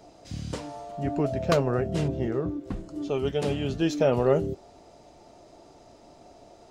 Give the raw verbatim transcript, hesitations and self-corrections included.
you put the camera in here. So we're gonna use this camera.